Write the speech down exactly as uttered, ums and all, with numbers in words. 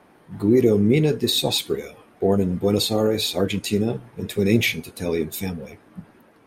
Guido Mina di Sosprio, born in Buenos Aires, Argentina, into an ancient Italian family.